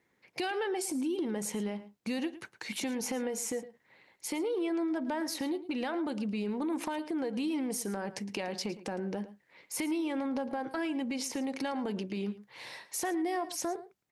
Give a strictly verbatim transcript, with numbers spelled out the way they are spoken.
Görmemesi değil mesele, görüp küçümsemesi. Senin yanında ben sönük bir lamba gibiyim. Bunun farkında değil misin artık gerçekten de? Senin yanında ben aynı bir sönük lamba gibiyim. Sen ne yapsan